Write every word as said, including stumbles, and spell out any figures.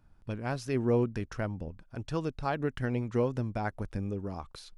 But as they rowed they trembled, until the tide returning drove them back within the rocks.